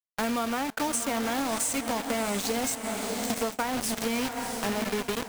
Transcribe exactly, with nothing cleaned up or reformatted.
À un moment, consciemment, on sait qu'on fait un geste qui va faire du bien à notre bébé.